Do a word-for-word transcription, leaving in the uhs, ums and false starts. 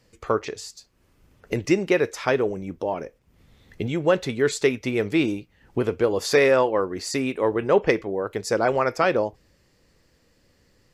purchased and didn't get a title when you bought it, and you went to your state D M V with a bill of sale or a receipt or with no paperwork and said, I want a title,